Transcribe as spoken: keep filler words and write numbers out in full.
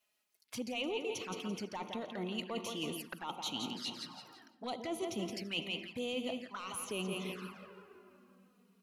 Today we'll be talking to Doctor Ernie Ortiz about change. What does it take to make big, lasting